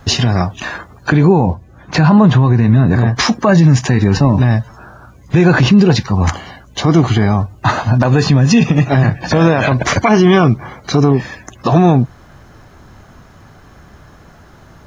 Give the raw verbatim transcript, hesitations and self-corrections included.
싫어요. 그리고 제가 한번 좋아하게 되면 약간 네. 푹 빠지는 스타일이어서 네. 내가 그 힘들어질까봐. 저도 그래요. 나보다 심하지? 네. 저도 약간 푹 빠지면 저도 너무